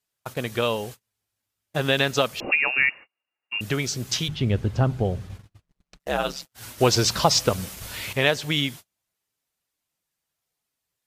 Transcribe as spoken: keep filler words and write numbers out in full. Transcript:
not going to go, and then ends up doing some teaching at the temple, as was his custom. And as we